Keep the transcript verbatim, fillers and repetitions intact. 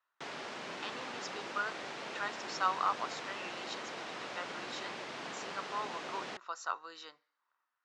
Any newspaper that tries to sour up or strain relations between the Federation and Singapore will go in for subversion.